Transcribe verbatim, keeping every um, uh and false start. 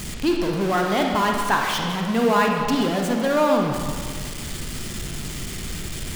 People who are led by fashion have no ideas of their own.